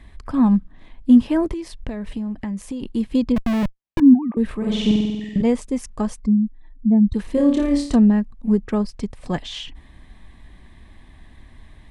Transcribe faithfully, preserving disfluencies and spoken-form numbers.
Come, inhale this perfume and see if it is more refreshing, less disgusting than to fill your stomach with roasted flesh.